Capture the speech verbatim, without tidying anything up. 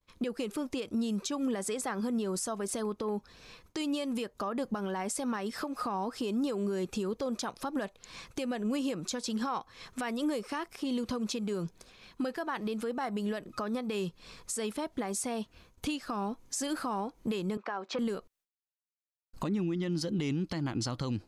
Điều khiển phương tiện nhìn chung là dễ dàng hơn nhiều so với xe ô tô. Tuy nhiên, việc có được bằng lái xe máy không khó khiến nhiều người thiếu tôn trọng pháp luật, tiềm ẩn nguy hiểm cho chính họ và những người khác khi lưu thông trên đường. Mời các bạn đến với bài bình luận có nhan đề Giấy phép lái xe, thi khó, giữ khó để nâng cao chất lượng. Có nhiều nguyên nhân dẫn đến tai nạn giao thông.